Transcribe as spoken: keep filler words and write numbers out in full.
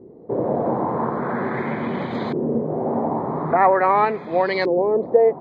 Powered on, warning and alarm state.